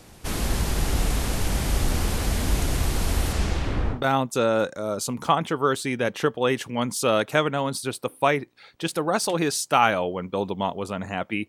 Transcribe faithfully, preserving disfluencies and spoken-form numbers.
About uh, uh, some controversy that Triple H wants uh, Kevin Owens just to fight, just to wrestle his style when Bill DeMott was unhappy.